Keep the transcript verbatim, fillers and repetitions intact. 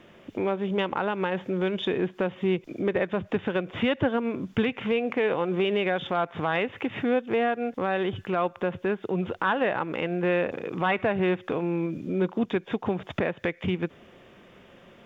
Was ich mir am allermeisten wünsche, ist, dass sie mit etwas differenzierterem Blickwinkel und weniger schwarz-weiß geführt werden, weil ich glaube, dass das uns alle am Ende weiterhilft, um eine gute Zukunftsperspektive zu